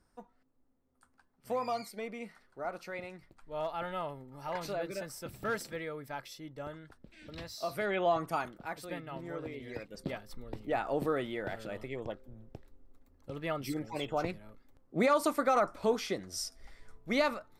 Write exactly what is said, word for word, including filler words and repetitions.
Four months, maybe. We're out of training. Well, I don't know. How long has it been gonna... since the first video we've actually done from this? A very long time. Actually, it's been, no, nearly a year. year at this point. Yeah, it's more than a year. Yeah, over a year, actually. I, I think it was like It'll be on June twenty twenty. We also forgot our potions. We have